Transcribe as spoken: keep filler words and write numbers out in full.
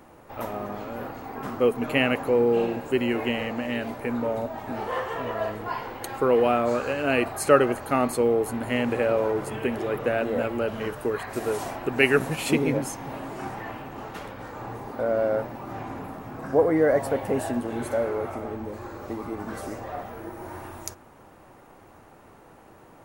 uh, both mechanical, video game, and pinball um, for a while. And I started with consoles and handhelds and things like that, yeah. and that led me, of course, to the, the bigger machines. Yeah. Uh, what were your expectations when you started working in the video game industry?